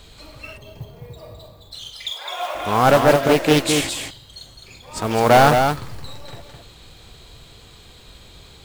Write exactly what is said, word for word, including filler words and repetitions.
Robert Krikic, Samura,